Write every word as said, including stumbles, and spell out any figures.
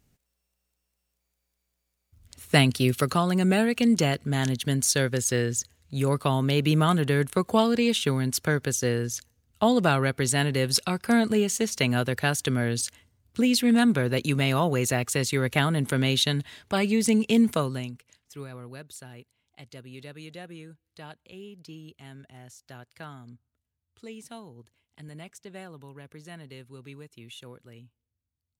Thank you for calling American Debt Management Services. Your call may be monitored for quality assurance purposes. All of our representatives are currently assisting other customers. Please remember that you may always access your account information by using InfoLink through our website at w w w dot a d m s dot com. Please hold, and the next available representative will be with you shortly.